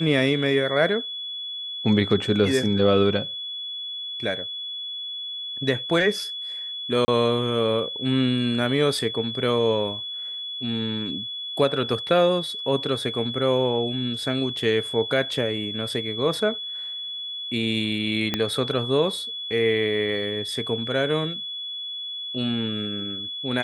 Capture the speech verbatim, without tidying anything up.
y ahí medio raro. Un bizcochuelo Y des- sin levadura. claro. Después, lo, un amigo se compró mm, cuatro tostados, otro se compró un sándwich de focaccia y no sé qué cosa, y los otros dos eh, se compraron un, una